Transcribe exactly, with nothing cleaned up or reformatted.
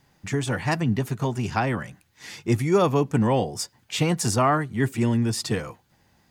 Managers are having difficulty hiring. If you have open roles, chances are you're feeling this too.